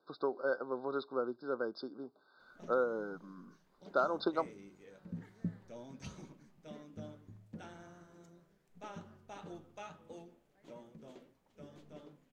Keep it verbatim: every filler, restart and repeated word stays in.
forstå, at, hvorfor det skulle være vigtigt at være i tv. Øh, der er nogle ting om...